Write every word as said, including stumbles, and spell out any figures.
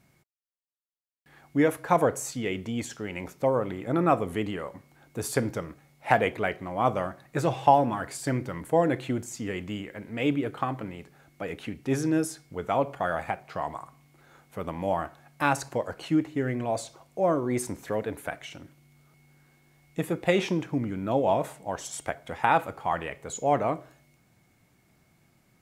We have covered C A D screening thoroughly in another video. The symptom, headache like no other, is a hallmark symptom for an acute C A D and may be accompanied by acute dizziness without prior head trauma. Furthermore, ask for acute hearing loss or a recent throat infection. If a patient whom you know of or suspect to have a cardiac disorder